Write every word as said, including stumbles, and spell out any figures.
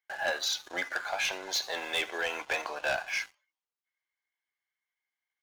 has repercussions in neighboring Bangladesh.